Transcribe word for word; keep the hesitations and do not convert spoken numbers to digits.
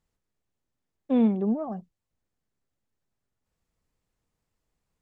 Ừ, đúng rồi.